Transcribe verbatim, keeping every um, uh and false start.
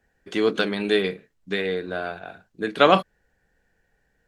Objetivo también de de la del trabajo.